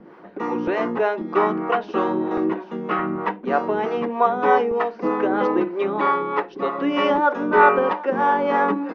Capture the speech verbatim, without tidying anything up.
Уже как год прошел, я понимаю с каждым днем, что ты одна такая.